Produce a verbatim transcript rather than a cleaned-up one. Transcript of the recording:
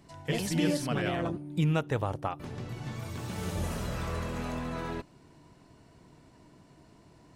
S B S Malayalam ഇന്നത്തെ വാർത്ത.